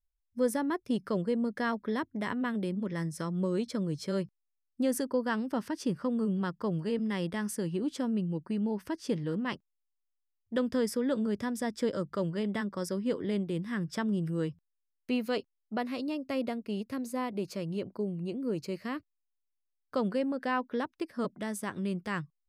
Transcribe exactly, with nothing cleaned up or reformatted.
Vừa ra mắt thì cổng Gamer Cao Club đã mang đến một làn gió mới cho người chơi. Nhờ sự cố gắng và phát triển không ngừng mà cổng game này đang sở hữu cho mình một quy mô phát triển lớn mạnh. Đồng thời số lượng người tham gia chơi ở cổng game đang có dấu hiệu lên đến hàng trăm nghìn người. Vì vậy, bạn hãy nhanh tay đăng ký tham gia để trải nghiệm cùng những người chơi khác. Cổng Gamer Cao Club tích hợp đa dạng nền tảng,